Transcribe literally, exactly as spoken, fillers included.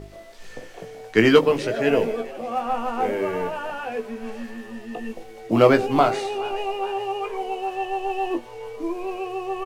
Querido consejero, eh, una vez más,